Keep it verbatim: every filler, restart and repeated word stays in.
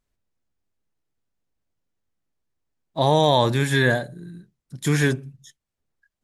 哦，就是就是